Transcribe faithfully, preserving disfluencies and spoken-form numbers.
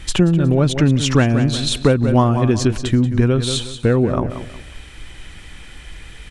Eastern and western strands spread wide as if to bid us farewell.